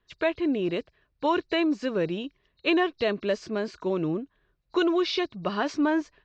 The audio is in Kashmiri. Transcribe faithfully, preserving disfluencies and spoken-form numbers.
پٮ۪ٹھٕ نیٖرِتھ پوٚر تٔمۍ زٕ ؤری اِنر ٹیمپلَس منٛز قونوٗن کُنوُہ شیتھ باہ ہَس منٛز۔